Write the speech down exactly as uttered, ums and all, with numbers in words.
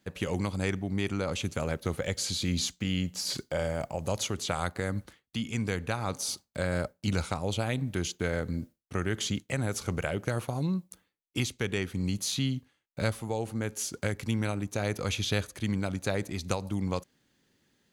heb je ook nog een heleboel middelen, als je het wel hebt over ecstasy, speed, uh, al dat soort zaken, die inderdaad uh, illegaal zijn. Dus de productie en het gebruik daarvan is per definitie uh, verwoven met uh, criminaliteit. Als je zegt criminaliteit is dat doen wat